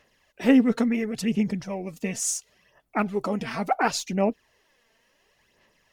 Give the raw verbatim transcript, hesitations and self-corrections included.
hey, we're coming in, we're taking control of this, and we're going to have astronaut